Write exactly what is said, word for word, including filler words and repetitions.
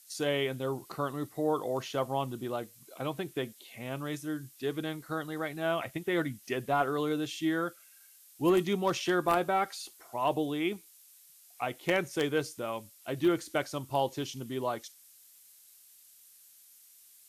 say in their current report or Chevron to be like, I don't think they can raise their dividend currently right now. I think they already did that earlier this year. Will they do more share buybacks? Probably. I can say this, though. I do expect some politician to be like,